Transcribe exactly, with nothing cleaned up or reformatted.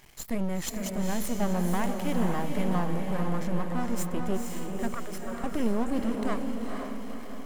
što je nešto što nazivamo markerima genomu koje možemo koristiti kako bismo dobili uvid u to